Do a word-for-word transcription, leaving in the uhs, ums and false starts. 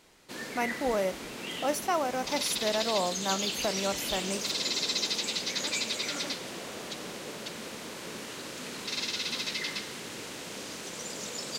Mae'n hwyr. Oes llawer o'r rhestr ar ôl nawn wnaethon ni orffen ni.